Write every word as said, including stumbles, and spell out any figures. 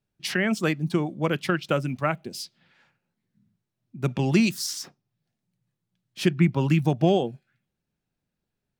translate into what a church does in practice. The beliefs should be believable.